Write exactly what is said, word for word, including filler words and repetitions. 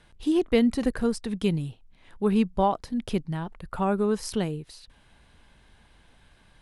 He had been to the coast of Guinea, where he bought and kidnapped a cargo of slaves.